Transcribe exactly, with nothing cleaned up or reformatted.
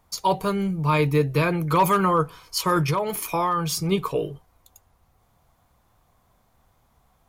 opened by the then Governor Sir John Farnes Nicoll.